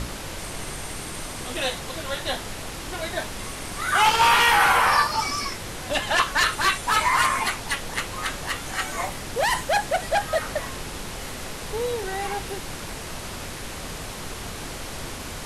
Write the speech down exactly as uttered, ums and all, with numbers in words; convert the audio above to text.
Look at it. Look at it right there. Look at it right there. He ran up the...